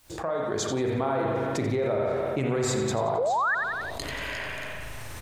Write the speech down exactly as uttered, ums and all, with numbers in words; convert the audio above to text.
progress we have made together in recent times.